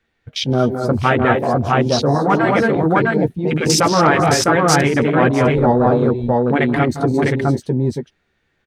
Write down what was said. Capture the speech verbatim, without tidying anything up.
Of some high def, some high def. So we're wondering if we're wondering if you maybe summarize the current state of audio quality when it comes to when it comes to music.